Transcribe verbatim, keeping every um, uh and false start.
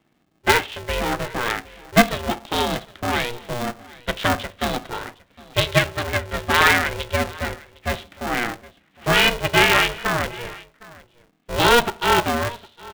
That should be our prayer. This is what Paul is praying for the church of Philippi. He gives them his desire and he gives them his prayer. Friend, today I encourage you. Love others